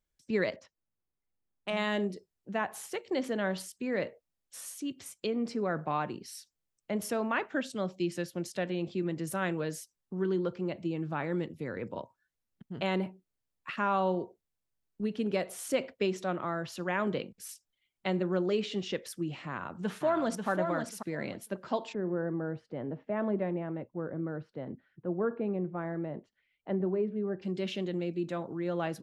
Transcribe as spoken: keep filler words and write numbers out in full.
spirit. And that sickness in our spirit seeps into our bodies. And so my personal thesis when studying human design was really looking at the environment variable mm-hmm. and how we can get sick based on our surroundings and the relationships we have, the formless the part formless of our experience, part. the culture we're immersed in, the family dynamic we're immersed in, the working environment, and the ways we were conditioned and maybe don't realize